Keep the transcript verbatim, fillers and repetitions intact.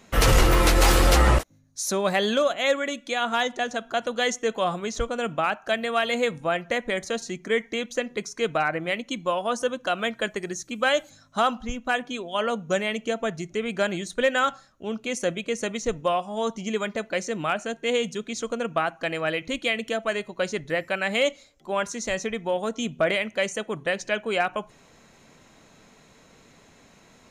So hello everybody, क्या हाल चाल सबका। तो गाइस देखो, हम इस शो के अंदर बात करने वाले हैं one tap headshot secret tips and tricks के बारे में। यानी कि बहुत से कमेंट करते हैं कि भाई हम फ्री फायर की ऑल ऑफ गन यानी कि यहाँ पर जितने भी गन यूजफुल है ना, उनके सभी के सभी से बहुत इजीली वन टैप कैसे मार सकते हैं, जो कि शो के अंदर बात करने वाले। ठीक है, यानी कि यहाँ पर देखो कैसे ड्रैग करना है, कौन सी सेंसिटिव बहुत ही बड़े एंड कैसे आपको ड्रैग स्टाइल को यहाँ पर